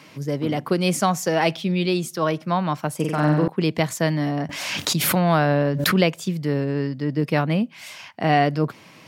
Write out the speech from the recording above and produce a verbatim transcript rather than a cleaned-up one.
Vous avez la connaissance accumulée historiquement, mais enfin, c'est quand même beaucoup les personnes euh, qui font euh, tout l'actif de, de, de Kearney. Euh, donc,